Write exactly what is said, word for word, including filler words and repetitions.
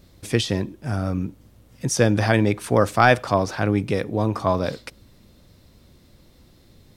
efficient. Um, instead of having to make four or five calls, how do we get one call that